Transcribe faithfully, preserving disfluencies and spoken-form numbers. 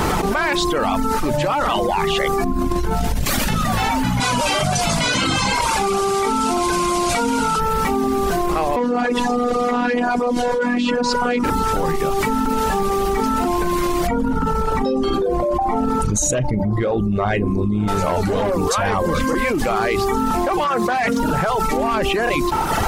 master of Kujara washing. All right, I have a precious item for you. The second golden item we'll need is our golden towel. For you guys, come on back and help wash anytime.